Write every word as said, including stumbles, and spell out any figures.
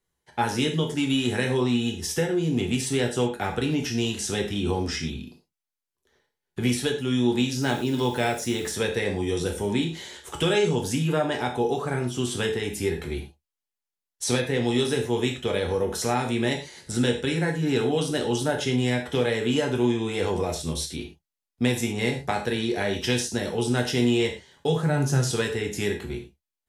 a z jednotlivých reholí s termínmi vysviacok a primičných svätých homší. Vysvetľujú význam invokácie k svätému Jozefovi, v ktorej ho vzývame ako ochrancu svätej cirkvi. Svätému Jozefovi, ktorého rok slávime, sme priradili rôzne označenia, ktoré vyjadrujú jeho vlastnosti. Medzi ne patrí aj čestné označenie ochranca svätej cirkvi.